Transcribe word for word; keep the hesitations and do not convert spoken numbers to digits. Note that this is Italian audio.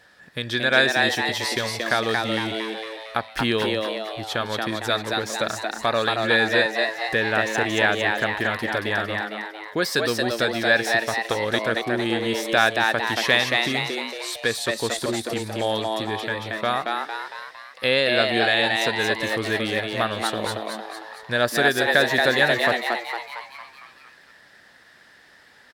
E in generale, in generale si dice che ci sia un calo di appeal, diciamo, diciamo utilizzando questa, questa parola inglese, della Serie A del campionato italiano. Questo è dovuto a diversi fattori, tra cui gli stadi fatiscenti, spesso costruiti molti decenni fa, e la violenza delle tifoserie, ma non solo. Nella storia del calcio italiano, infatti,